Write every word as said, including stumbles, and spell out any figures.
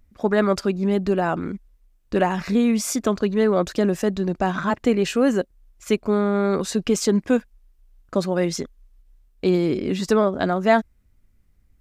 problème, entre guillemets, de la, de la réussite, entre guillemets, ou en tout cas le fait de ne pas rater les choses, c'est qu'on se questionne peu quand on réussit. Et justement, à l'inverse,